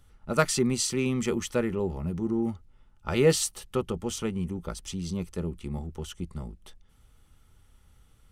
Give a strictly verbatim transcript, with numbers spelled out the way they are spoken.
A tak si myslím, že už tady dlouho nebudu a jest toto poslední důkaz přízně, kterou ti mohu poskytnout.